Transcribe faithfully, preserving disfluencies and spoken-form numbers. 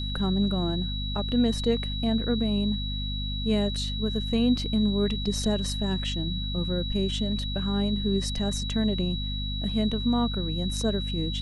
come and gone, optimistic and urbane, yet with a faint inward dissatisfaction over a patient behind whose taciturnity a hint of mockery and subterfuge